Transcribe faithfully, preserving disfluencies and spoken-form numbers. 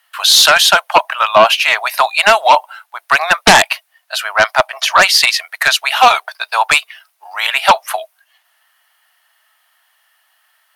was so, so popular last year, we thought, you know what, we bring them back as we ramp up into race season because we hope that they'll be really helpful.